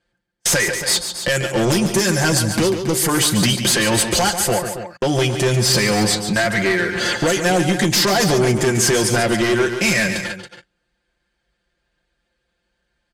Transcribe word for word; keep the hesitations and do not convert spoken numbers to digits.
Sales. And LinkedIn has built the first deep sales platform, the LinkedIn Sales Navigator. Right now, you can try the LinkedIn Sales Navigator and